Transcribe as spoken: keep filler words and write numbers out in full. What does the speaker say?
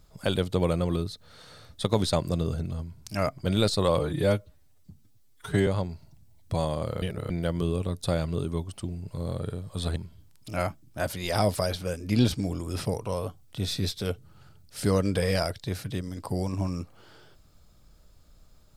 alt efter hvordan der var ledes. Så går vi sammen dernede og henter ham. Ja. Men ellers så der, jeg kører ham på, øh, jeg møder der, tager jeg ham ned i vuggestuen, og, øh, og så hjem. Ja. ja, fordi jeg har jo faktisk været en lille smule udfordret de sidste fjorten dage-agtigt, fordi min kone, hun